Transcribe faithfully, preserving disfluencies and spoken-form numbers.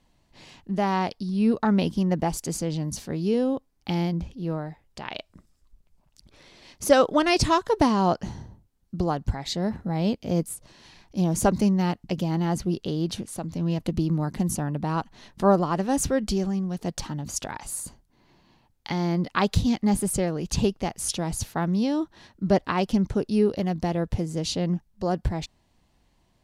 that you are making the best decisions for you and your diet. So when I talk about blood pressure, right, it's, you know, something that, again, as we age, it's something we have to be more concerned about. For a lot of us, we're dealing with a ton of stress. And I can't necessarily take that stress from you, but I can put you in a better position. Blood pressure